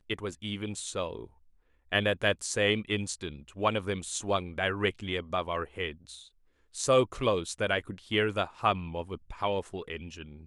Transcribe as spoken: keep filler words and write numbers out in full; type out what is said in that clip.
It was even so, and at that same instant one of them swung directly above our heads, so close that I could hear the hum of a powerful engine.